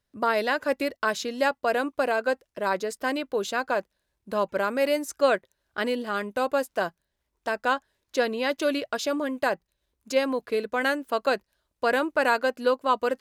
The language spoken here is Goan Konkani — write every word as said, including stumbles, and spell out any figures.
बायलां खातीर आशिल्ल्या परंपरागत राजस्थानी पोशाखांत धोंपरामेरेन स्कर्ट आनी ल्हान टॉप आसता, ताका चनियो चोली अशें म्हण्टात, जें मुखेलपणान फकत परंपरागत लोक वापरतात.